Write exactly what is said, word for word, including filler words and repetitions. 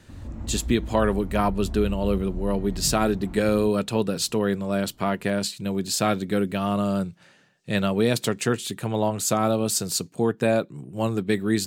just be a part of what God was doing all over the world. We decided to go. I told that story in the last podcast. You know, we decided to go to Ghana, and and uh, we asked our church to come alongside of us and support that. One of the big reasons